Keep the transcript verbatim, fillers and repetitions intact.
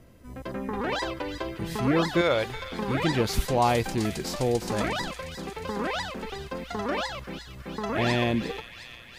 If you're good, you can just fly through this whole thing. And